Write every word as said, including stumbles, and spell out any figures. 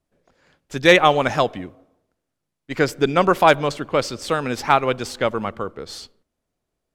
Today, I want to help you, because the number five most requested sermon is, how do I discover my purpose?